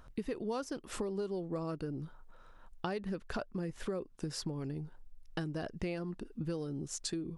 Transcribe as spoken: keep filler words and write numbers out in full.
If it wasn't for little Rawdon, I'd have cut my throat this morning, and that damned villain's too.